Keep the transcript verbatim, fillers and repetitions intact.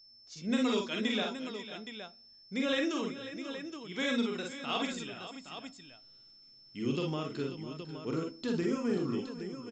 ചിഹ്നങ്ങളോ കണ്ടില്ല കണ്ടില്ല നിങ്ങൾ എന്തുകൊണ്ട് നിങ്ങൾ എന്തുകൊണ്ട് ഇവയൊന്നും ഇവിടെ സ്ഥാപിച്ചില്ല സ്ഥാപിച്ചില്ല യൂദന്മാർക്ക് ഒരൊറ്റ ദൈവമേ ഉള്ളൂ.